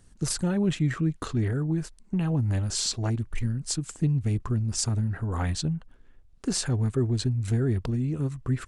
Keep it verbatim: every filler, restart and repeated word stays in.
The sky was usually clear, with now and then a slight appearance of thin vapor in the southern horizon. This, however, was invariably of brief